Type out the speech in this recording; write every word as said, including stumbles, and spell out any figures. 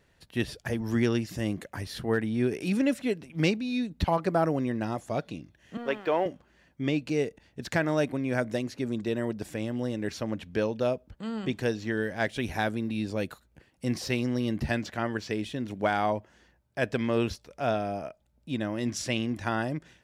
Just, I really think, I swear to you, even if you, maybe you talk about it when you're not fucking. Mm. Like, don't make it, it's kind of like when you have Thanksgiving dinner with the family and there's so much buildup mm. because you're actually having these, like, insanely intense conversations while at the most, uh, you know, insane time.